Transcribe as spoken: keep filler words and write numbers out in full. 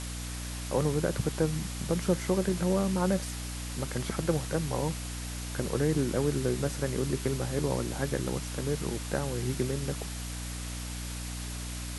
اول ما بدات كنت بنشر شغلي اللي هو مع نفسي، ما كانش حد مهتم. اه كان قليل قوي اللي مثلا يقول لي كلمه حلوه ولا حاجه، اللي هو استمر وبتاع ويجي منك.